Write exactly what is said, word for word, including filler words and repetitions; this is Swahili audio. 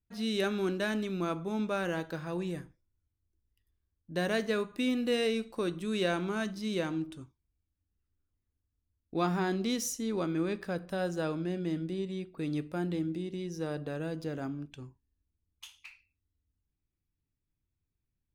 maji yamo ndani mwa bomba la kahawia. Daraja upinde iko juu ya maji ya mto. Wahandisi wameweka taa za umeme mbili kwenye pande mbili za daraja la mto.